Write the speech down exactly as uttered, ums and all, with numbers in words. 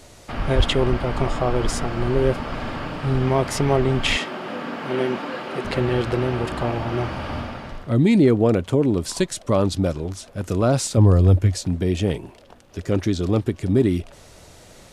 վերջի օլիմպիական խաղերի սահմանելու եւ մաքսիմալ ինչ անեմ պետք է ներդնեմ, որ կարողանամ. Armenia won a total of six bronze medals at the last Summer Olympics in Beijing. The country's Olympic Committee